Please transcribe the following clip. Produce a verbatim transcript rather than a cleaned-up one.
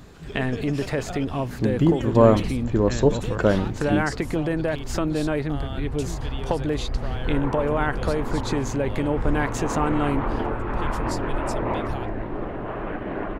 Um, in the testing of the COVID nineteen uh, buffer. So that article then that Sunday night, it was published in bioRxiv, which is like an open access online. Patrons submitted some big hot